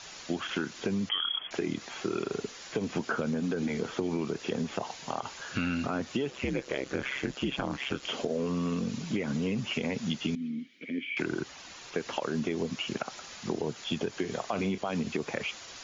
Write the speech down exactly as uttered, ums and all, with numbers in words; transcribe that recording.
不是针对这一次政府可能的那个收入的减少啊。嗯啊 ，G S T 的改革实际上是从两年前已经开始在讨论这个问题了。如果记得对了，二零一八年就开始。